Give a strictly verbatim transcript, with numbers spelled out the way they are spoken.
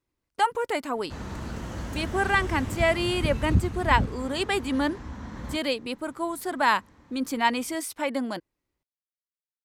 एकदम फोथायथावै! बेफोर रांखान्थियारि रेबगान्थिफोरा ओरैबायदिमोन, जेरै बेफोरखौ सोरबा मिन्थिनानैसो सिफायदोंमोन!